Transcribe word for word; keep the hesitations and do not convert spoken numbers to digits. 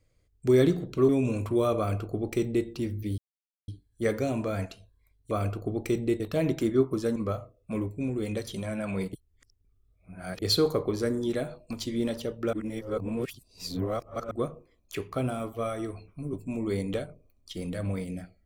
Bwe yali ku pulo y'omuntu w'abantu ku Bukedde T V yagamba nti abantu ku Bukedde yatandika ebyokuzannya mu lukumi lwenda kinaana mu eri. Yasooka kuzannyira mu kibiina kya Black Neva Mufti Zurwabagwa kyokka n'avaayo mu lukumi lwenda kyenda mu ena.